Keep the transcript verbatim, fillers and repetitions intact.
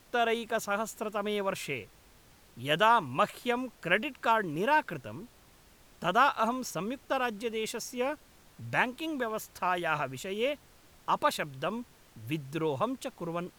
नवत्युत्तरैकसहस्रतमे वर्षे यदा मह्यं क्रेडिट् कार्ड् निराकृतं तदा अहं संयुक्तराज्यदेशस्य ब्याङ्किङ्ग् व्यवस्थायाः विषये अपशब्दं विद्रोहं च कुर्वन् अस्मि।